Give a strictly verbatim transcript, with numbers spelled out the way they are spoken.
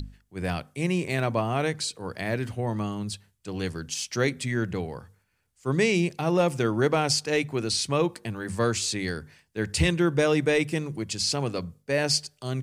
without any antibiotics or added hormones, delivered straight to your door. For me, I love their ribeye steak with a smoke and reverse sear, their tender belly bacon, which is some of the best uncooked